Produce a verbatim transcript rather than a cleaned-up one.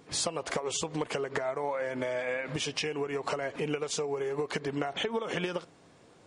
sanadka cusub marka la gaadho bisha January oo kale in lala soo wareego kadibna walow xilliyada